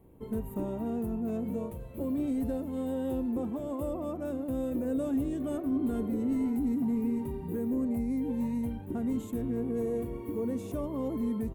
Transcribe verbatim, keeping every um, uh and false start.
به فردا امیدم بهارم، الهی غم نبینی بمونی همیشه گل شادی به